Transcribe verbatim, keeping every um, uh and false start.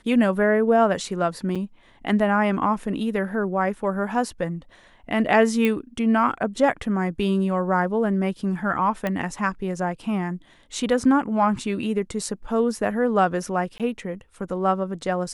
You know very well that she loves me, and that I am often either her wife or her husband, and as you do not object to my being your rival and making her often as happy as I can, she does not want you either to suppose that her love is like hatred, for the love of a jealous